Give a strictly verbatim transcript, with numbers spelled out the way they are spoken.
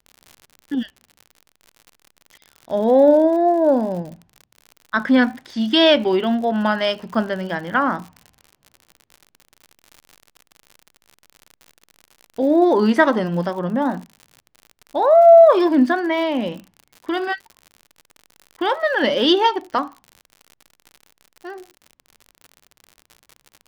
응. 어. 아, 그냥 기계 뭐 이런 것만에 국한되는 게 아니라? 오, 의사가 되는 거다, 그러면? 오, 이거 괜찮네. 그러면, 그러면은 A 해야겠다. 응.